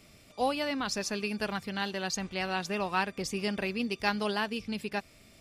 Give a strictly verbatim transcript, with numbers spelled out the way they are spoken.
Hoy además es el Día Internacional de las Empleadas del Hogar, que siguen reivindicando la dignificación